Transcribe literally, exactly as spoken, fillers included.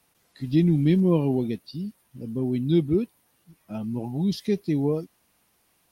Kudennoù memor a oa ganti, abaoe nebeud ha morgousket e oa.